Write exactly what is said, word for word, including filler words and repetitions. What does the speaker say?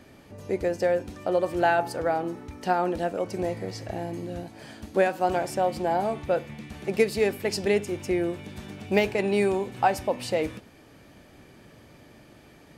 because there are a lot of labs around town that have Ultimakers, and uh, we have one ourselves now, but it gives you a flexibility to make a new ice pop shape.